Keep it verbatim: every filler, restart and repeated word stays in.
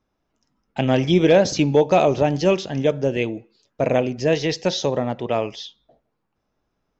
En el llibre s'invoca als àngels en lloc de Déu, per realitzar gestes sobrenaturals.